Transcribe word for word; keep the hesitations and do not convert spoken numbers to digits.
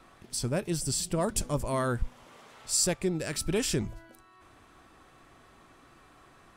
So that is the start of our second expedition.